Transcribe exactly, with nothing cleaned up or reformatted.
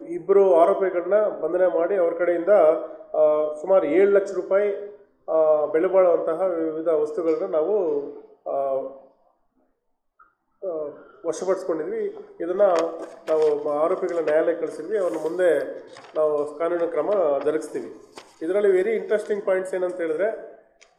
ಇಬ್ಬರು ಆರೋಪಿಗಳನ್ನ ಬಂಧನ ಮಾಡಿ ಅವರ ಕಡೆಯಿಂದ ಸುಮಾರು ಏಳು ಲಕ್ಷ ರೂಪಾಯಿ ಬೆಲೆ ಬಾಳುವಂತಹ ವಿವಿಧ ವಸ್ತುಗಳನ್ನ ನಾವು ವಶಪಡಿಸ್ಕೊಂಡಿದ್ವಿ. ಇದನ್ನು ನಾವು ಆರೋಪಿಗಳ ನ್ಯಾಯಾಲಯಕ್ಕೆ ಕಳಿಸಿದ್ವಿ. ಅವ್ರನ್ನ ಮುಂದೆ ನಾವು ಕಾನೂನು ಕ್ರಮ ಜರುಗಿಸ್ತೀವಿ. ಇದರಲ್ಲಿ ವೆರಿ ಇಂಟ್ರೆಸ್ಟಿಂಗ್ ಪಾಯಿಂಟ್ಸ್ ಏನಂತ ಹೇಳಿದ್ರೆ,